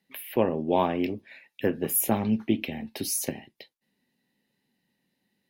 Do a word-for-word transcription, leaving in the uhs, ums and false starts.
For a while the sun began to set.